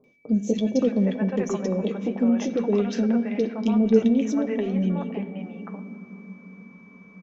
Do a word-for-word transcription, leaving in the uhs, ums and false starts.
Conservatore come compositore, fu conosciuto per il suo motto "Il modernismo è il nemico".